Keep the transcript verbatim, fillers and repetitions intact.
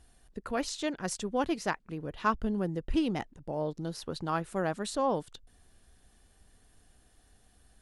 The question as to what exactly would happen when the pea met the baldness was now forever solved.